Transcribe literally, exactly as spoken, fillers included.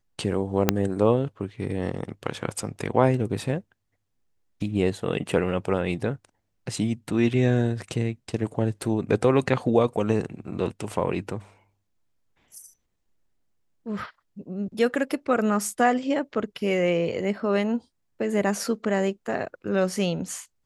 Quiero jugarme el dos porque me parece bastante guay, lo que sea. Y eso, echarle una probadita. Así tú dirías que, que cuál es tu, de todo lo que has jugado, cuál es lo- tu favorito. Uf, mm, yo creo que por nostalgia, porque de, de joven pues era súper adicta a los Sims.